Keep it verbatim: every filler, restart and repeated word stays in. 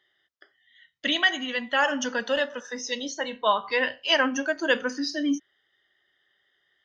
Prima di diventare un giocatore professionista di poker, era un giocatore professionista